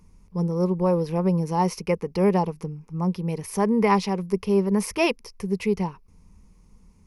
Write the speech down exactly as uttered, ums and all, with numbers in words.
When the little boy was rubbing his eyes to get the dirt out of them, the monkey made a sudden dash out of the cave and escaped to the treetop.